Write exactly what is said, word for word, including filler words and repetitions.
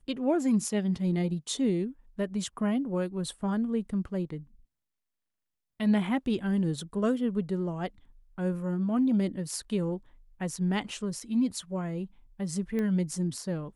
It was in seventeen eighty-two that this grand work was finally completed, and the happy owners gloated with delight over a monument of skill as matchless in its way as the pyramids themselves.